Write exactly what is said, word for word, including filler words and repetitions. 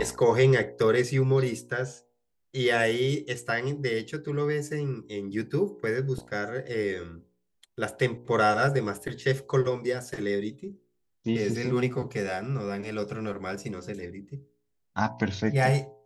escogen actores y humoristas y ahí están, de hecho tú lo ves en, en YouTube, puedes buscar eh, las temporadas de MasterChef Colombia Celebrity, Sí, que sí, es el sí. único que dan, no dan el otro normal, sino Celebrity. Ah, Y perfecto. ahí,